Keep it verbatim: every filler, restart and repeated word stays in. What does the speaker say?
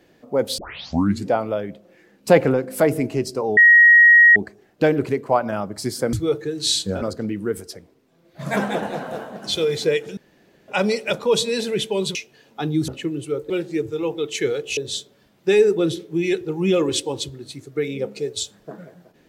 website to download. Take a look, faith in kids dot org. Don't look at it quite now because it's um, workers. Yeah, and it's going to be riveting. So they say. I mean, of course, it is a responsibility and youth and children's work. The ability of the local church is they're the ones we the real responsibility for bringing up kids.